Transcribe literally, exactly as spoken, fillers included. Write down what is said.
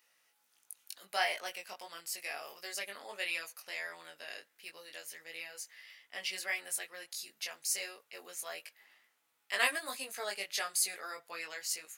But, like, a couple months ago, there's, like, an old video of Claire, one of the people who does their videos, and she was wearing this, like, really cute jumpsuit. It was, like, and I've been looking for, like, a jumpsuit or a boiler suit